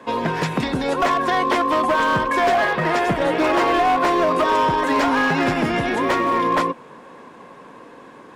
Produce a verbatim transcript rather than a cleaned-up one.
You never take it for granted. They give me love in your body.